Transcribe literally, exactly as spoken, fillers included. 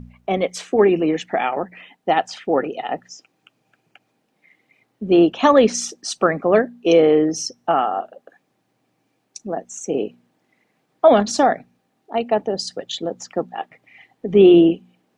and it's forty liters per hour. That's forty x. The Kelly sprinkler is, uh, let's see. Oh, I'm sorry. I got those switched. Let's go back. The